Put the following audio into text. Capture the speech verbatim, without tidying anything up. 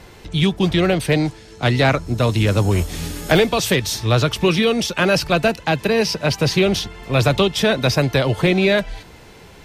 I ho continuarem fent al llarg del dia d'avui. Anem pels fets. Les explosions han esclatat a tres estacions, les d'Atocha, de Santa Eugènia